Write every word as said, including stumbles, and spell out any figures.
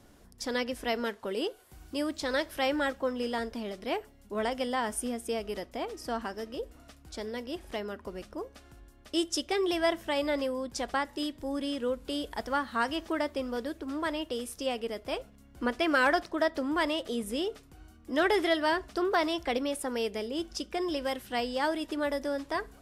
ಚೆನ್ನಾಗಿ ಫ್ರೈ ಮಾಡ್ಕೊಳ್ಳಿ. ನೀವು ಚೆನ್ನಾಗಿ ಫ್ರೈ ಮಾಡ್ಕೊಳ್ಳಿಲ್ಲ ಅಂತ ಹೇಳಿದ್ರೆ ಒಳಗೆಲ್ಲ ಹಸಿ ಹಸಿಯಾಗಿರುತ್ತೆ. ಸೊ ಹಾಗಾಗಿ ಚೆನ್ನಾಗಿ ಫ್ರೈ ಮಾಡ್ಕೋಬೇಕು. ಈ ಚಿಕನ್ ಲಿವರ್ ಫ್ರೈನ ನೀವು ಚಪಾತಿ, ಪೂರಿ, ರೋಟಿ ಅಥವಾ ಹಾಗೆ ಕೂಡ ತಿನ್ಬೋದು. ತುಂಬಾನೇ ಟೇಸ್ಟಿಯಾಗಿರುತ್ತೆ ಮತ್ತೆ ಮಾಡೋದು ಕೂಡ ತುಂಬಾನೇ ಈಸಿ. ನೋಡಿದ್ರಲ್ವಾ ತುಂಬಾನೇ ಕಡಿಮೆ ಸಮಯದಲ್ಲಿ ಚಿಕನ್ ಲಿವರ್ ಫ್ರೈ ಯಾವ ರೀತಿ ಮಾಡೋದು ಅಂತ.